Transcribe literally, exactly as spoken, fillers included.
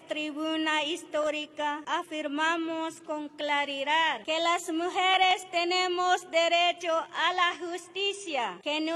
Tribuna Histórica afirmamos con claridad que las mujeres tenemos derecho a la justicia, que